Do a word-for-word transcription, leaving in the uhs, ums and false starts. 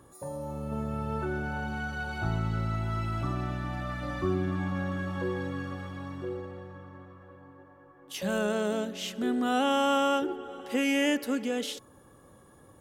چشم من پی تو گشت